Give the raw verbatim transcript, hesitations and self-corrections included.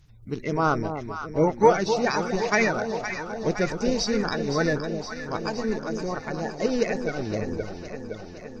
بالإمامة، ووقوع الشيعة في حيرة وتفتيشهم عن الولد وعدم العثور على أي أثر له.